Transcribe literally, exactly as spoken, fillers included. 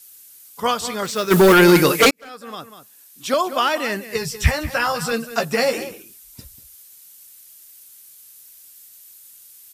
crossing our southern border illegally. eight thousand a month. Joe Biden is ten thousand a day.